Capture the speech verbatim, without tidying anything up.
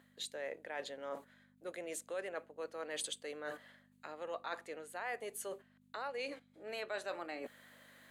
što je građeno dugi niz godina, pogotovo nešto što ima vrlo aktivnu zajednicu, ali nije baš da mu ne ide.